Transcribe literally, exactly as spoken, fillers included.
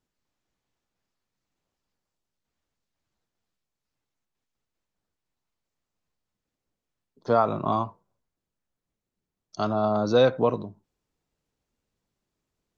فعلا اه. انا زيك برضو.